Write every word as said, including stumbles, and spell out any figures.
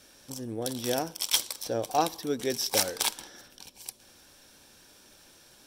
in one jar. So off to a good start.